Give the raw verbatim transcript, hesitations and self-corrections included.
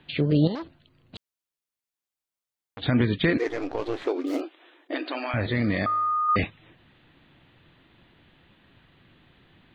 chú ý sản phẩm chế để đem có số số nhỉ em thông qua là riêng này